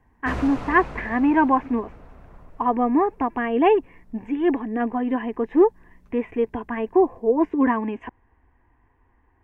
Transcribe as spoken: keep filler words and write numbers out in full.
आफ्नो सास थामेर बस्नुहोस्। अब म तपाईलाई जे भन्न गइरहेको छु त्यसले तपाईको होस उडाउनेछ।